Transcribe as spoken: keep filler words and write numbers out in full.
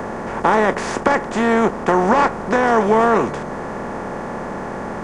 I expect you to rock their world.